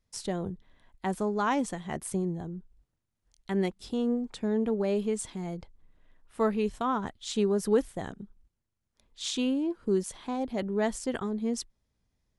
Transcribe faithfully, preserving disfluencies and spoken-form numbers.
stone, as Elijah had seen them. And the king turned away his head, for he thought she was with them, she whose head had rested on his